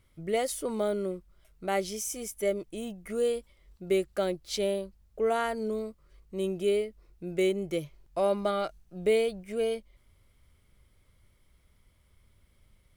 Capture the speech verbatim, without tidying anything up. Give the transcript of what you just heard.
Blesu manu maji system igwe bekanchen klanu nige bende oma begwe